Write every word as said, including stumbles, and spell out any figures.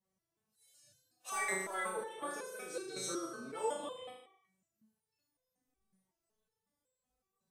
Higher priority are the things that deserve no money.